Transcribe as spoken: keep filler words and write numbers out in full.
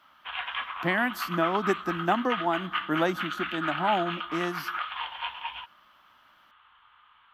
Parents know that the number one relationship in the home is